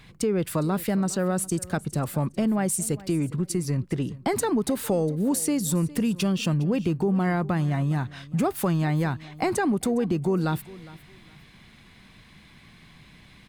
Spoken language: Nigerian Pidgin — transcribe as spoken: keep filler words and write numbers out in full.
Secretariat for Lafia Nasarawa State Capital from N Y C Secretariat Wuse Zone three. Enter motor for Wuse Zone three junction where they go Maraba and Yanya. Drop for Yanya. Enter motor where they go Laf.